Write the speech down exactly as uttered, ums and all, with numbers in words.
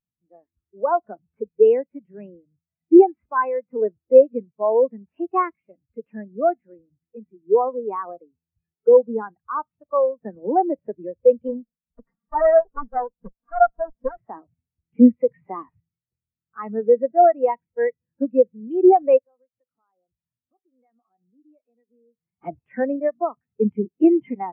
Welcome to Dare to Dream. Be inspired to live big and bold and take action to turn your dreams into your reality. Go beyond obstacles and limits of your thinking. Accelerate results to catapult yourself to success. I'm a visibility expert who gives media makeovers to clients, booking them on media interviews and turning their books into internet